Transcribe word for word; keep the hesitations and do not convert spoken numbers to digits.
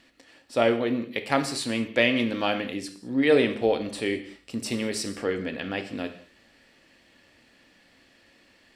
So when it comes to swimming, being in the moment is really important to continuous improvement and making those